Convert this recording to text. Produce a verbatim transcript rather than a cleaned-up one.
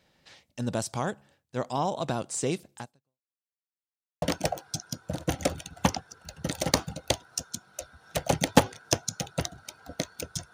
And the best part? They're all about safe, ethical...